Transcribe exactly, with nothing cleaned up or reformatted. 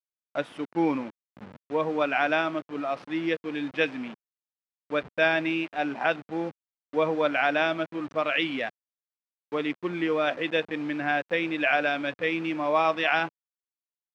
السكون وهو العلامة الأصلية للجزم، والثاني الحذف وهو العلامة الفرعية. ولكل واحدة من هاتين العلامتين مواضع